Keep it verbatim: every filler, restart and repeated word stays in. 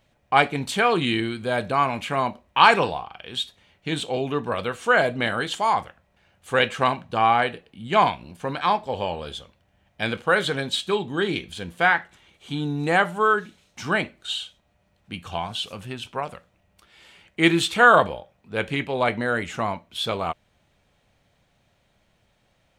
I can tell you that Donald Trump idolized his older brother Fred, Mary's father. Fred Trump died young from alcoholism, and the president still grieves. In fact, he never drinks because of his brother. It is terrible that people like Mary Trump sell out.